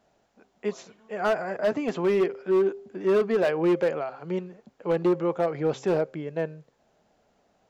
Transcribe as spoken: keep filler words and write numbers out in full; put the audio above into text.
It's I I think it's way a little bit like way back lah. I mean when they broke up, he was still happy, and then